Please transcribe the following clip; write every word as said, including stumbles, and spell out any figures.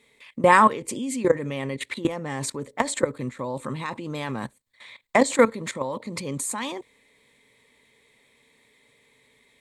Now it's easier to manage P M S with Estro Control from Happy Mammoth. Estro Control contains science